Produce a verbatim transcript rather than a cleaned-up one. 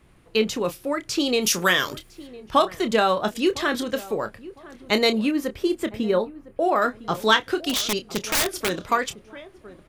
into a fourteen inch round. Poke the dough a few times with a fork, and then use a pizza peel or a flat cookie sheet to transfer the parchment.